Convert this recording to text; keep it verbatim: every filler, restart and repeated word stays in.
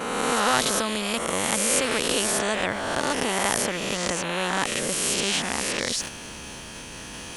Watch so many nickel and cigarette case leather. Looking at that sort of thing doesn't really much with station masters.